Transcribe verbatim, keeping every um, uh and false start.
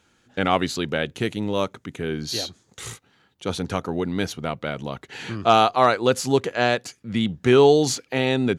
And obviously bad kicking luck because yeah. pff, Justin Tucker wouldn't miss without bad luck. Mm. Uh, all right, let's look at the Bills and the